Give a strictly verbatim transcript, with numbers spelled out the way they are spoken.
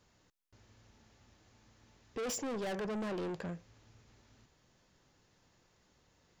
песня ягода малинка